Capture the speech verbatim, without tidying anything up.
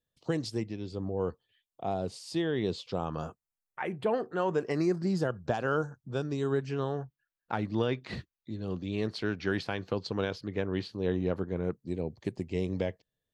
Prince they did as a more uh, serious drama. I don't know that any of these are better than the original. I like, you know, The Answer. Jerry Seinfeld, someone asked him again recently, are you ever going to, you know, get the gang back